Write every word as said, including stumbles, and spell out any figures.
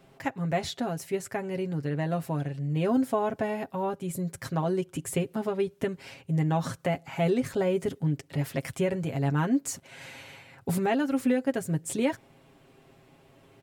Hat man am besten als Fußgängerin oder Velofahrer Neonfarben an. Die sind knallig, die sieht man von weitem. In der Nacht helle Kleider und reflektierende Elemente. Auf dem Velo darauf schauen, dass man das Licht